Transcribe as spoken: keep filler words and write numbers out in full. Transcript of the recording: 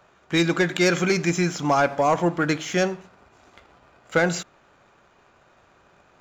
Please look at carefully. This is my powerful prediction. Friends,